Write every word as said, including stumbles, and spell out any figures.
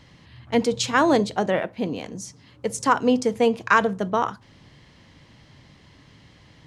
and to challenge other opinions. It's taught me to think out of the box.